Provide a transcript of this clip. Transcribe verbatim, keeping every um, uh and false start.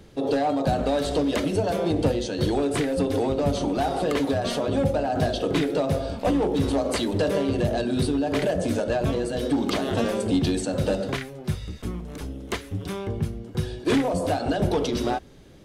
Teál magát Deutsch Tomi a vizeletminta és egy jól célzott oldalsó lábfejrugással jobb belátásra bírta a jobbik frakció tetejére előzőleg precízen elhelyezett Gyurcsány Ferenc dé dzsé szettet. Ő aztán nem kocsis már